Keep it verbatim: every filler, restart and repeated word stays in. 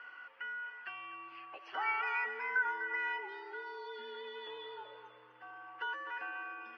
It's when